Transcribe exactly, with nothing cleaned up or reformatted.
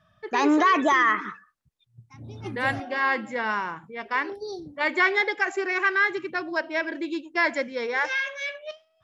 Dan gajah. Dan gajah, ya kan? Gajahnya dekat si Rehan aja kita buat ya, berdiri gigi gajah dia ya.